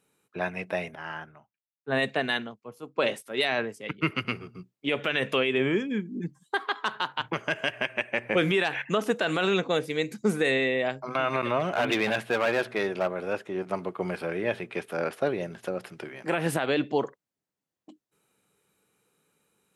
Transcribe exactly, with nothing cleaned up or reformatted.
Planeta enano. Planeta enano, por supuesto, ya decía yo. Yo planetoide. Pues mira, no sé tan mal en los conocimientos de... No, no, no, adivinaste varias que la verdad es que yo tampoco me sabía, así que está, está bien, está bastante bien. Gracias, Abel, por